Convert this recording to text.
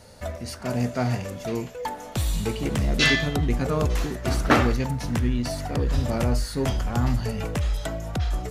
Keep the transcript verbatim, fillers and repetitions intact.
इसका रहता है जो देखिए मैं अभी दिखा दिखाता हूँ आपको। इसका वजन समझिए, इसका वजन बारह सौ ग्राम है।